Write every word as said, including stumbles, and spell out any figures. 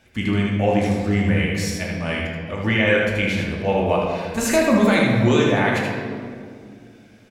be doing all these remakes and like a re-adaptation, blah blah blah. This kind of movie I would actually